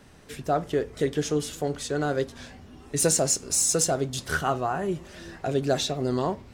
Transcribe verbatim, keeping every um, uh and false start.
Futable, que quelque chose fonctionne avec... Et ça, ça, ça c'est avec du travail, avec de l'acharnement.